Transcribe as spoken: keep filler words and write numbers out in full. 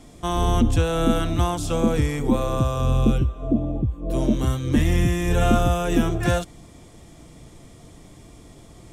Noche no soy igual. Tú me miras y empiezas